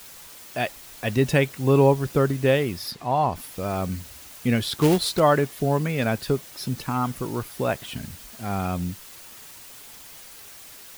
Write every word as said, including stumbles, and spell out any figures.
I, I did take a little over thirty days off. Um, you know, school started for me, and I took some time for reflection. Um,